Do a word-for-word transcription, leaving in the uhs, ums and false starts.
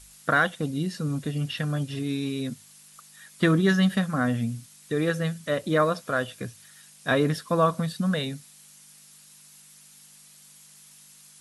prática disso no que a gente chama de teorias da enfermagem, teorias de, é, e aulas práticas. Aí eles colocam isso no meio.